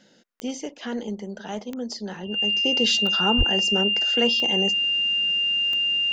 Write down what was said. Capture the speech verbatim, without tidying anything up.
Diese kann in den dreidimensionalen euklidischen Raum als Mantelfläche eines